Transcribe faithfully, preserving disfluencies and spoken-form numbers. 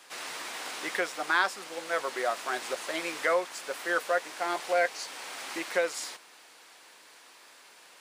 because the masses will never be our friends. The fainting goats, the fear-frightened complex, because